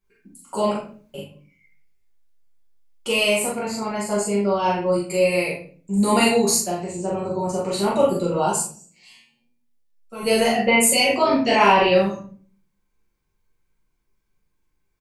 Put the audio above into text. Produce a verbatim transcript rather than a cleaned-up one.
Come que esa persona está haciendo algo y que no me gusta que estés hablando con esa persona porque tú lo haces. Porque de, de ser contrario,